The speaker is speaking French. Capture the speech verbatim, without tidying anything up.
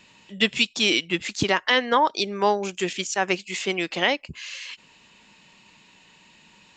Depuis qu'il, depuis qu'il a un an, il mange de ça avec du fenugrec.